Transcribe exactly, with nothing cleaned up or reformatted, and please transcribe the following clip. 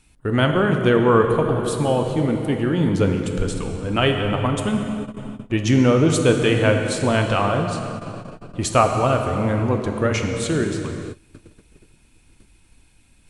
Remember, there were a couple of small human figurines on each pistol, a knight and a huntsman? Did you notice that they had slant eyes? He stopped laughing and looked at Gresham seriously.